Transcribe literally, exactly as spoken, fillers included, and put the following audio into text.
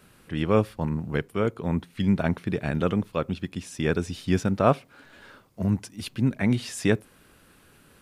Weber von Webwork und vielen Dank für die Einladung. Freut mich wirklich sehr, dass ich hier sein darf. Und ich bin eigentlich sehr